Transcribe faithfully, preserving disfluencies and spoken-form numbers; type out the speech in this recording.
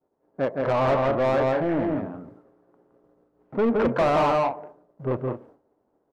at God's right hand. Think about the